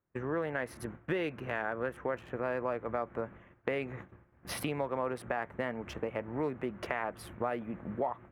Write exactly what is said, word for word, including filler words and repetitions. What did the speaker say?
It's really nice. It's a big cab. That's what I like about the big steam locomotives back then, which they had really big cabs, while you walk